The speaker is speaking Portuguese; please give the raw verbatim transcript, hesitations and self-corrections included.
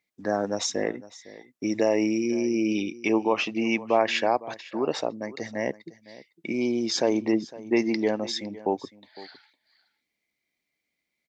da, da série. E daí eu gosto de baixar a partitura, sabe, na internet e sair de- dedilhando assim um pouco.